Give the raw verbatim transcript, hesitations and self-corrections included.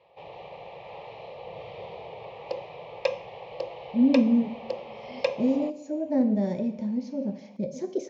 うんうん。ええ、そうなんだ。え、楽しそうだ。え、さっきさ